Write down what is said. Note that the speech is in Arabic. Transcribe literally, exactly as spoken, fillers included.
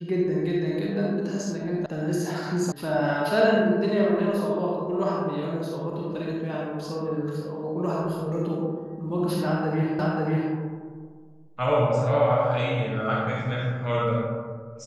جدًا، جدًا، جدًا، بتحس إنك أنت لسه لسه ففعلًا الدنيا مليانة صعوبات، وكل واحد بيواجه صعوباته بطريقته يعني، وبسبب الخ وكل واحد بخبرته، المواقف اللي عدّى بيها عدّى بيها. اه بصراحة حقيقي أنا معاك مية في المية في المية في الحوار ده.